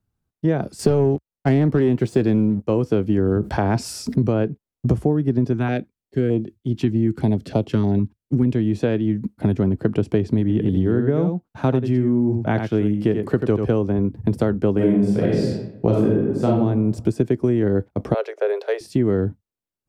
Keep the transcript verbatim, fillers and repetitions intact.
Yeah, so I am pretty interested in both of your paths, but before we get into that, could each of you kind of touch on, Winter, you said you kind of joined the crypto space maybe a year ago. How did you actually get Crypto Pilled and, and start building in the space? Was it someone specifically or a project that enticed you, or?